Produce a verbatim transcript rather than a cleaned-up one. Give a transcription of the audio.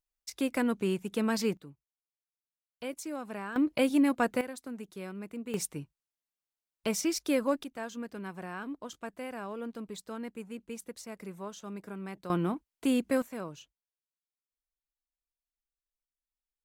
και ικανοποιήθηκε μαζί του. Έτσι ο Αβραάμ έγινε ο πατέρας των δικαίων με την πίστη. Εσείς και εγώ κοιτάζουμε τον Αβραάμ ως πατέρα όλων των πιστών επειδή πίστεψε ακριβώς όμικρον με τόνο, τι είπε ο Θεός.